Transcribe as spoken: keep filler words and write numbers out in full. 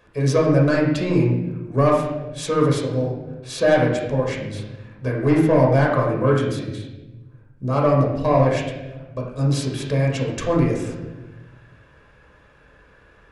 It is on the nineteen rough, serviceable, savage portions that we fall back on emergencies, not on the polished but unsubstantial twentieth.